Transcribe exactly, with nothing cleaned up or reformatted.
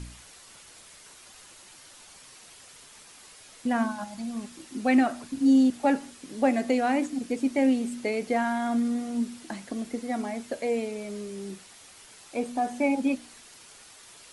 Claro. Bueno, y cuál, bueno, te iba a decir que si te viste ya, mm, ay, ¿cómo es que se llama esto? Em, esta serie.